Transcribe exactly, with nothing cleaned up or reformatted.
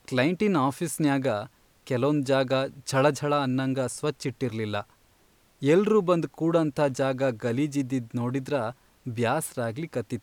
ಕ್ಲೈಂಟಿನ್ ಆಫೀಸ್ನ್ಯಾಗ ಕೆಲೊಂದ್ ಜಾಗ ಝಳಾಝಳಾ ಅನ್ನಂಗ ಸ್ವಚ್ಛ್ ಇಟ್ಟಿರ್ಲಿಲ್ಲಾ, ಎಲ್ರೂ ಬಂದ್ ಕೂಡಂಥಾ ಜಾಗ ಗಲೀಜಿದ್ದಿದ್ ನೋಡಿದ್ರ ಬ್ಯಾಸ್ರಾಗ್ಲಿಕತ್ತಿತ್ತು.